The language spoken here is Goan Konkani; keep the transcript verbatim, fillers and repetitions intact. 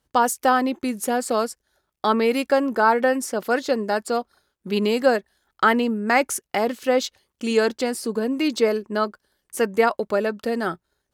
पास्ता आनी pizza sauce, American garden सफरचंदाचो vinegar आनी मॅक्स ऍरफ्रेश क्लिअरचे सुगंधी जॅल नग सद्या उपलब्ध ना,